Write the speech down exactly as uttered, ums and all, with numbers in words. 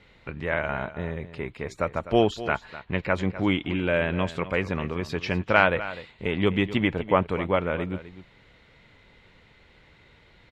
Eh, che, che è stata posta nel caso in cui il nostro Paese non dovesse centrare eh, gli obiettivi per quanto riguarda la riduzione